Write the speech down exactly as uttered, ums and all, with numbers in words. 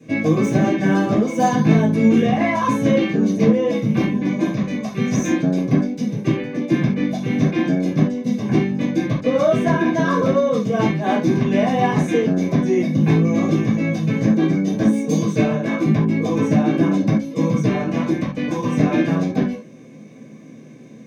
Hosanna, Hosanna, nous les assez écoutés. Hosanna, Hosanna, nous les assez écoutés. Hosanna, Hosanna, Hosanna, Hosanna.